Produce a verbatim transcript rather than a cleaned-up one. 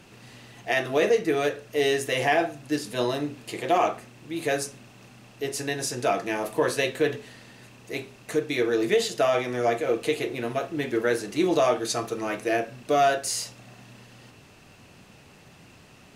And the way they do it is they have this villain kick a dog because it's an innocent dog. Now, of course, they could it could be a really vicious dog, and they're like, oh, kick it, you know, maybe a Resident Evil dog or something like that. But